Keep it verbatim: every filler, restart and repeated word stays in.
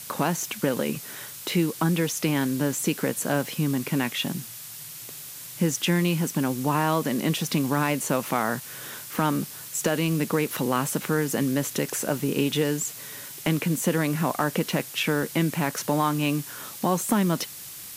quest, really, to understand the secrets of human connection. His journey has been a wild and interesting ride so far, from studying the great philosophers and mystics of the ages and considering how architecture impacts belonging while simultaneously